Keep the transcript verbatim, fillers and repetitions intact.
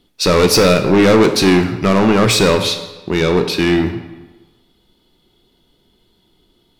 So it's a, we owe it to not only ourselves, we owe it to